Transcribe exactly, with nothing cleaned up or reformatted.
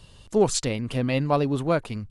Thorstein came in while he was working.